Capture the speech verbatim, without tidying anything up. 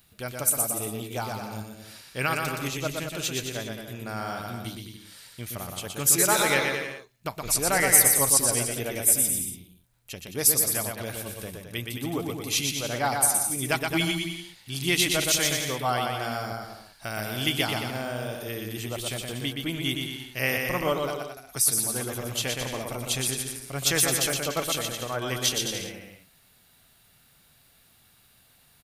pianta stabile in Ligan e un altro dieci per cento circa in, in, in B, in Francia. Considerate che, no, considerate che sono corsi da venti ragazzini, cioè di questo parliamo a Clairefontaine, ventidue venticinque ragazzi, quindi da qui il dieci per cento va in, uh, in Ligan e il dieci per cento in B, quindi è proprio la, questo è il modello francese, proprio la francese, francese al cento per cento, no, è l'eccellenza.